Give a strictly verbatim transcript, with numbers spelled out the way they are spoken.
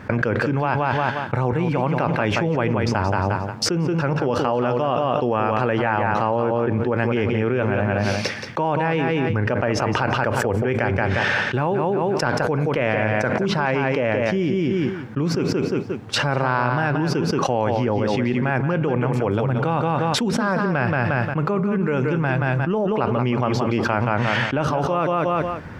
มันเกิดขึ้นว่าเราได้ย้อนกลับไปช่วงวัยหนุ่มสาวซึ่งทั้งตัวเขาแล้วก็ตัวภรรยาของเขาเป็นตัวนางเอกในเรื่องอะไรก็ได้เหมือนกับไปสัมผัสกับฝนด้วยกันแล้วจากคนแก่จากผู้ชายแก่ที่รู้สึกชรามากรู้สึกคอเหี่ยวกับชีวิตมากเมื่อโดนน้ำฝนแล้วมันก็สู้ซ่าขึ้นมามันก็รื่นเริงขึ้นมาโลกกลับมามีความสุขอีกครั้งแล้วเขาก็